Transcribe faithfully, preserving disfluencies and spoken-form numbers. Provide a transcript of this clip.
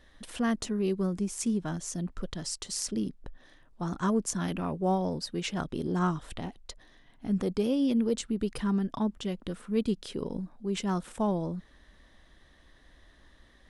Flattery will deceive us and put us to sleep, while outside our walls we shall be laughed at, and the day in which we become an object of ridicule we shall fall.